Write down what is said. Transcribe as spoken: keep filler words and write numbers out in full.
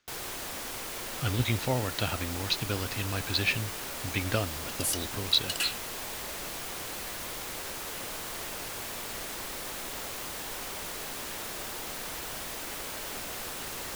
I'm looking forward to having more stability in my position and being done with the whole process.